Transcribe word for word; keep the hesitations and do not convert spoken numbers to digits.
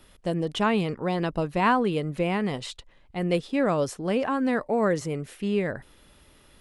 Then the giant ran up a valley and vanished, and the heroes lay on their oars in fear.